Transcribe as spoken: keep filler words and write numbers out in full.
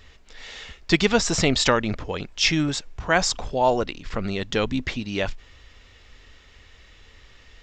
To give us the same starting point, choose Press Quality from the Adobe P D F.